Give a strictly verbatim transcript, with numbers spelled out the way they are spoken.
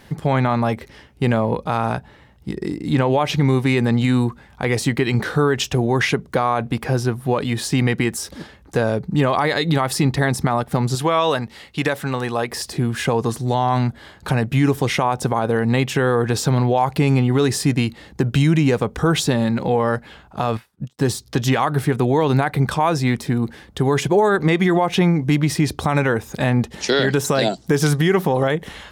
point on like, you know, uh, you, you know, watching a movie and then you, I guess you get encouraged to worship God because of what you see. Maybe it's the, you know, I, I you know, I've seen Terrence Malick films as well, and he definitely likes to show those long, kind of beautiful shots of either nature or just someone walking, and you really see the the beauty of a person or of this the geography of the world, and that can cause you to to worship. Or maybe you're watching B B C's Planet Earth, and sure, you're just like, yeah. this is beautiful, right?